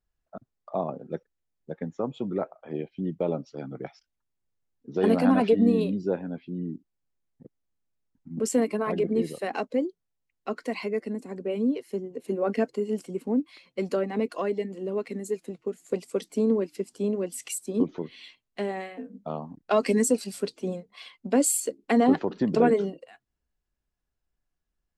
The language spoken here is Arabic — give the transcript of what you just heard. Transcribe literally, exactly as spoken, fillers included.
اه لكن لكن سامسونج لا، هي في بالانس هنا بيحصل، زي انا كان ما هنا في عاجبني ميزه هنا في. بص انا كان عاجبك عاجبني ايه بقى؟ في ابل اكتر حاجه كانت عجباني في ال... في الواجهه بتاعت التليفون، الدايناميك ايلاند اللي هو كان نزل في الفور... في ال أربعتاشر وال خمستاشر وال في ستاشر. الفور اه اه آه، كان نزل في ال أربعتاشر. بس في انا الفورتين طبعا بدايته. ال...